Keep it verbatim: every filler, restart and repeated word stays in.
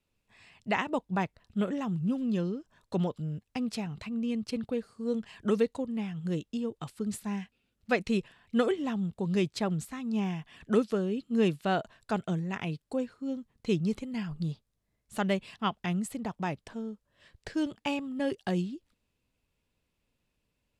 đã bộc bạch nỗi lòng nhung nhớ của một anh chàng thanh niên trên quê hương đối với cô nàng người yêu ở phương xa. Vậy thì nỗi lòng của người chồng xa nhà đối với người vợ còn ở lại quê hương thì như thế nào nhỉ? Sau đây Ngọc Ánh xin đọc bài thơ Thương em nơi ấy.